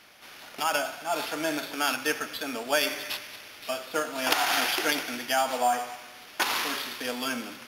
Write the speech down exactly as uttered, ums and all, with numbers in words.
Not a, not a tremendous amount of difference in the weight, but certainly a lot more strength in the Galvalite versus the aluminum.